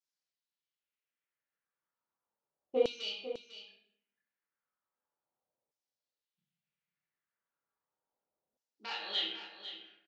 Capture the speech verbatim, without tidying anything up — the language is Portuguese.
Sim, sim, sim. Bah, não lembro, não lembro.